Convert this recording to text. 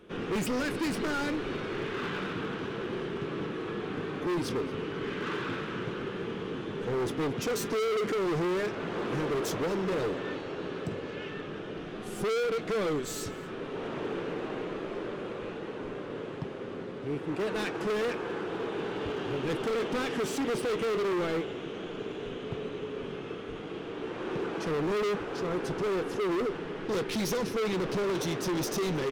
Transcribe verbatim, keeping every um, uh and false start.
He's left his man. Griezmann. Oh, there's been just the early goal here, and it's one nil. Forward it goes. He can get that clear. And they've got it back as soon as they gave it away. Cialanoglu tried to play it through. Look, he's offering an apology to his teammates.